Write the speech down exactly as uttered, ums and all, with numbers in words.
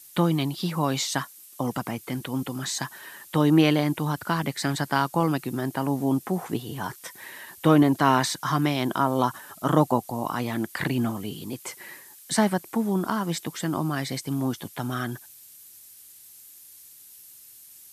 toinen hihoissa, olkapäitten tuntumassa, toi mieleen tuhatkahdeksansataakolmekymmentäluvun puhvihihat, toinen taas hameen alla rokokoajan krinoliinit, saivat puvun aavistuksenomaisesti muistuttamaan